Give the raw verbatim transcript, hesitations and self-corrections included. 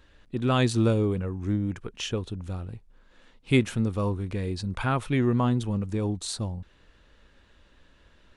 It lies low in a rude but sheltered valley, hid from the vulgar gaze, and powerfully reminds one of the old song.